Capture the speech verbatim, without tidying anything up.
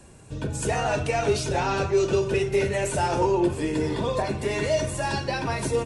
Se ela quer o estrago, eu dou P T nessa Rover. Tá interessada, mas eu